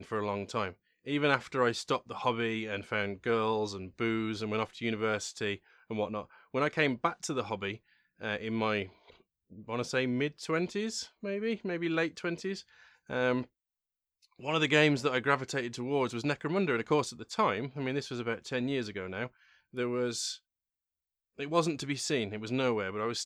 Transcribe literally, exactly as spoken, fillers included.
for a long time. Even after I stopped the hobby and found girls and booze and went off to university and whatnot, when I came back to the hobby uh, in my, I want to say mid-twenties, maybe, maybe late twenties, um, one of the games that I gravitated towards was Necromunda. And of course, at the time, I mean, this was about ten years ago now, there was, it wasn't to be seen. It was nowhere, but I was